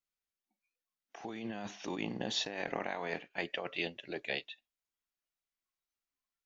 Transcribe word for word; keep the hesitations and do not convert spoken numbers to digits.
Pwy wnaeth ddwyn y sêr o'r awyr a'i dodi yn dy lygaid?